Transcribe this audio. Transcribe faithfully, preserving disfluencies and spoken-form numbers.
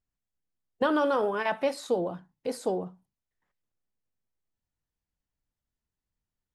Não, não, não, é a pessoa. Pessoa.